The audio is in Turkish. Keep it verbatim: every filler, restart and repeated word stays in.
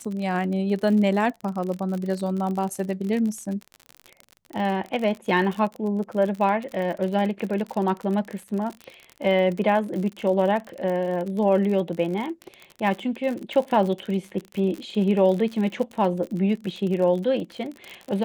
nasıl yani ya da neler pahalı? Bana biraz ondan bahsedebilir misin? Eee, evet, yani haklılıkları var. Eee, özellikle böyle konaklama kısmı, eee, biraz bütçe olarak, eee, zorluyordu beni. Ya, çünkü çok fazla turistlik bir şehir olduğu için ve çok fazla büyük bir şehir olduğu için